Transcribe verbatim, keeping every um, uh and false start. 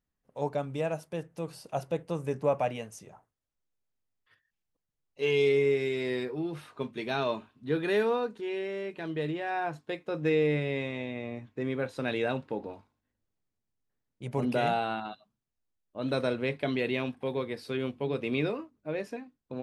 o cambiar aspectos, aspectos de tu apariencia. Eh, uf, complicado. Yo creo que cambiaría aspectos de, de mi personalidad un poco. ¿Y por qué? Onda, onda tal vez cambiaría un poco que soy un poco tímido a veces.